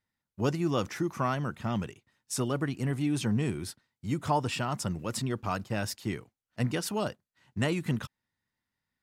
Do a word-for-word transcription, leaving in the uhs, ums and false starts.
Whether you love true crime or comedy, celebrity interviews or news, you call the shots on what's in your podcast queue. And guess what? Now you can call